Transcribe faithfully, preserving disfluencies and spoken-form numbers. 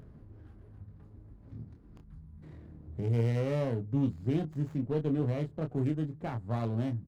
É, duzentos e cinquenta mil reais para corrida de cavalo, né?